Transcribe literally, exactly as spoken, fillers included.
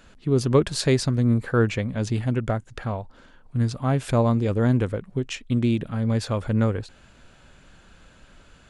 He was about to say something encouraging as he handed back the towel, when his eye fell on the other end of it, which, indeed, I myself had noticed.